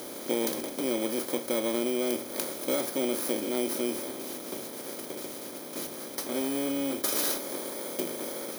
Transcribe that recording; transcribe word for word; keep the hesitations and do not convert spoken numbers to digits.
So, you know, we'll just put that on anyway. So that's going to sit nicely. And